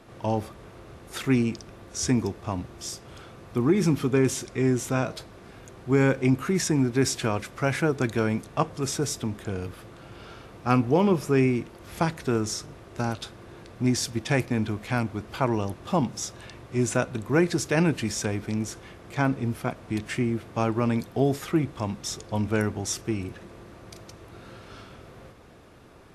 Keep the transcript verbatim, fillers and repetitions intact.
of three single pumps. The reason for this is that we're increasing the discharge pressure, they're going up the system curve. And one of the factors that needs to be taken into account with parallel pumps is that the greatest energy savings can in fact be achieved by running all three pumps on variable speed.